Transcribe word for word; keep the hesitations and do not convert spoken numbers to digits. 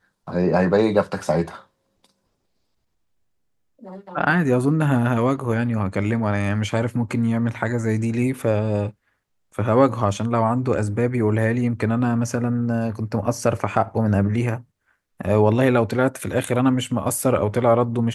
هي- هيبقى ايه اجابتك ساعتها؟ عادي اظن ه- هواجهه يعني وهكلمه، انا يعني مش عارف ممكن يعمل حاجة زي دي ليه. ف فهواجهه عشان لو عنده اسباب يقولها لي، يمكن انا مثلا كنت مقصر في حقه من قبليها. أه والله لو طلعت في الاخر انا مش مقصر او طلع رده